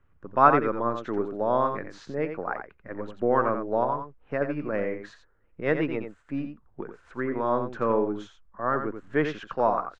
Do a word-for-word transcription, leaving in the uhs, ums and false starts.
The body of the monster was long and snake-like, and was borne on long, heavy legs, ending in feet with three long toes, armed with vicious claws.